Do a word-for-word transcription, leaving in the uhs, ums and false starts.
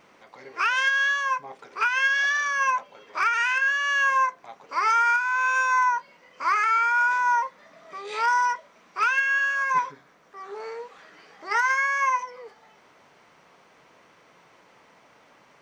माफ कर दे, माफ कर दे, माफ कर दे, माफ कर दे।